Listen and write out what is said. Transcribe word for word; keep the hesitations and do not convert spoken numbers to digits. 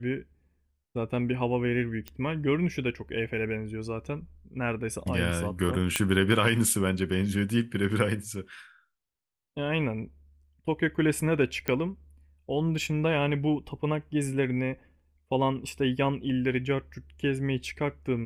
gibi zaten bir hava verir büyük ihtimal. Görünüşü de çok Eyfel'e benziyor zaten. Neredeyse aynısı Ya hatta. görünüşü birebir aynısı bence. Benziyor değil, birebir aynısı. E, Aynen. Tokyo Kulesi'ne de çıkalım. Onun dışında yani bu tapınak gezilerini falan işte yan illeri cart curt gezmeyi çıkarttığım